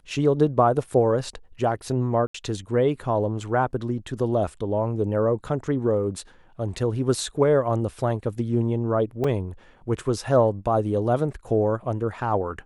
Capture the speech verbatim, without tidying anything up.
Shielded by the forest, Jackson marched his gray columns rapidly to the left along the narrow country roads until he was square on the flank of the Union right wing, which was held by the eleventh Corps under Howard.